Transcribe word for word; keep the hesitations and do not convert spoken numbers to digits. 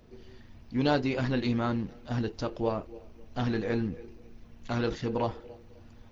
ينادي أهل الإيمان، أهل التقوى، أهل العلم، أهل الخبرة،